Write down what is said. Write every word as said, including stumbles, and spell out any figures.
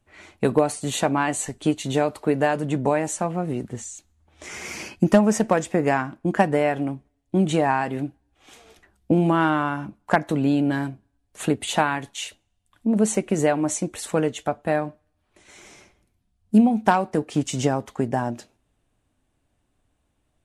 Eu gosto de chamar essa kit de autocuidado de boia salva-vidas. Então você pode pegar um caderno, um diário, uma cartolina, flip chart, como você quiser, uma simples folha de papel, e montar o teu kit de autocuidado.